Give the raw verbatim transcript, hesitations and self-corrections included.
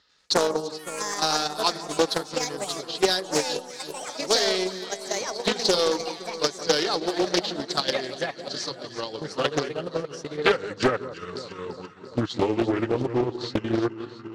So, uh, obviously, Mozart's going to negotiate with Way to do so, but uh, yeah, we'll, we'll make sure we tie it exactly to something relevant. We're slowly waiting on the books. Yeah, exactly. Yes, uh, we're slowly waiting on the books here.